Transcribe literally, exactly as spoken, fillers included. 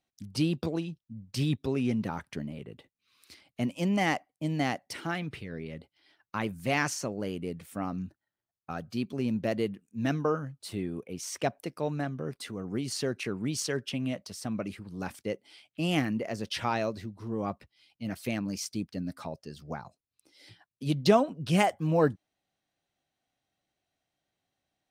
deeply, deeply indoctrinated. And in that, in that time period, I vacillated from a deeply embedded member to a skeptical member to a researcher researching it to somebody who left it, and as a child who grew up in a family steeped in the cult as well. You don't get more